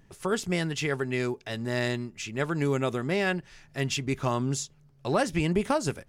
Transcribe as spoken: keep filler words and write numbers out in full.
first man that she ever knew, and then she never knew another man, and she becomes a lesbian because of it.